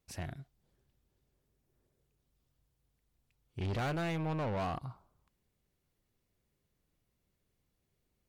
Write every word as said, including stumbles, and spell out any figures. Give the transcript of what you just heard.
せん。いらないものは